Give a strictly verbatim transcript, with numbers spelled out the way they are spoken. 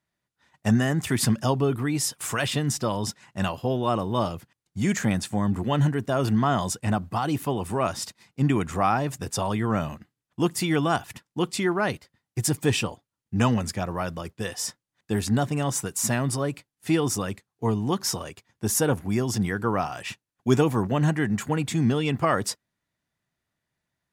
And then through some elbow grease, fresh installs, and a whole lot of love, you transformed one hundred thousand miles and a body full of rust into a drive that's all your own. Look to your left. Look to your right. It's official. No one's got a ride like this. There's nothing else that sounds like, feels like, or looks like the set of wheels in your garage. With over one hundred twenty-two million parts,